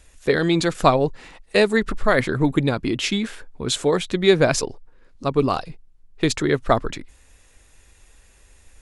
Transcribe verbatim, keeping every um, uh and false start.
Fair means are foul. Every proprietor who could not be a chief was forced to be a vassal. Labulai. History of Property.